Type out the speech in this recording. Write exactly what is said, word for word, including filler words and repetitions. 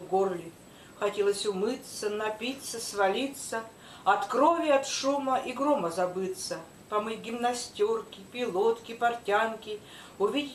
в горле. Хотелось умыться, напиться, свалиться, от крови, от шума и грома забыться, помыть гимнастерки, пилотки, портянки, увидеть